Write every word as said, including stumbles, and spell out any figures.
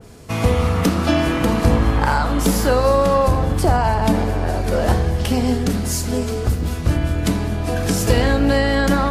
I'm so tired, but I can't sleep. Standing